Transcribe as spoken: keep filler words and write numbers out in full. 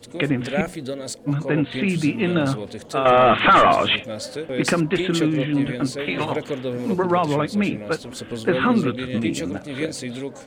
get him then see the inner uh, Farage become disillusioned and peel off, rather like me, but there's hundreds of me in that.